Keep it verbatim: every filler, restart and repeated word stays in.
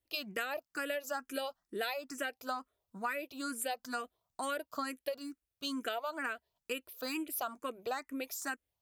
की dark colour जातलो, light जातलो, वायट यूज जातलो, ऑर खंय तरी पिंका वांगडा एक फेंट सामको ब्लॅक मिक्स जात